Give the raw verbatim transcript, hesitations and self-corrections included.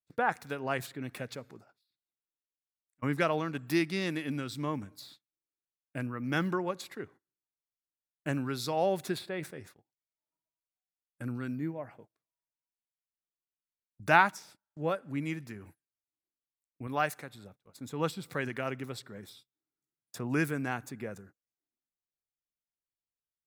expect that life's going to catch up with us. And we've got to learn to dig in in those moments and remember what's true and resolve to stay faithful and renew our hope. That's what we need to do when life catches up to us. And so let's just pray that God will give us grace to live in that together.